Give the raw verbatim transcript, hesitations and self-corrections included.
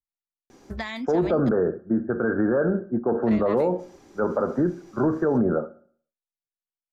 Fou també vicepresident i cofundador del partit Rússia Unida.